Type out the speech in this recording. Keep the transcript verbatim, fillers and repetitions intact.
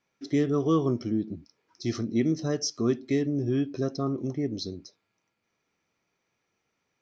Goldgelbe Röhrenblüten, die von ebenfalls goldgelben Hüllblättern umgeben sind.